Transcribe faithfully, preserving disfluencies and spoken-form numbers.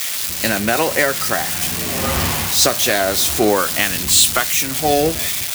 in a metal aircraft, such as for an inspection hole